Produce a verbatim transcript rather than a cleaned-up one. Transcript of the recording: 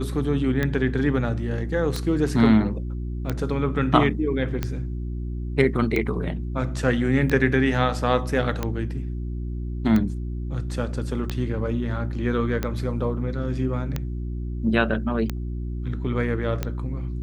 उसको जो union territory बना दिया है क्या, उसकी वजह से कम हुआ? हम्म अच्छा, तो मतलब ट्वेंटी हाँ एटी हो गए फिर से। फिर ट्वेंटी एट हो गए। अच्छा, यूनियन टेरिटरी हाँ सात से आठ हो गई थी। हम्म अच्छा अच्छा, चलो ठीक है भाई, यहाँ क्लियर हो गया कम से कम डाउट मेरा इसी बहाने। याद रखना भाई। बिल्कुल भाई, अब याद रखूंगा।